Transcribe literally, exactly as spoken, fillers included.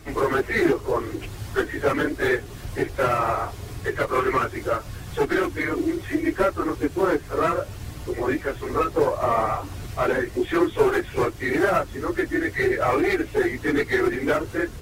comprometidos con precisamente esta, esta problemática. Yo creo que un sindicato no se puede cerrar, como dije hace un rato, a, a la discusión sobre su actividad, sino que tiene que abrirse y tiene que brindarse